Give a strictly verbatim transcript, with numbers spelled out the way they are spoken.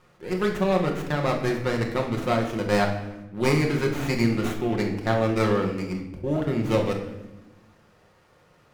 Every time it's come up, there's been a conversation about where does it sit in the sporting calendar and the importance of it.